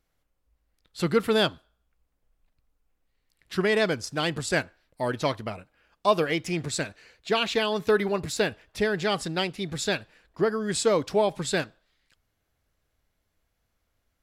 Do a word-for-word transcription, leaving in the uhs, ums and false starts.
So good for them. Tremaine Edmonds, nine percent. Already talked about it. Other, eighteen percent. Josh Allen, thirty-one percent. Taron Johnson, nineteen percent. Gregory Rousseau, twelve percent.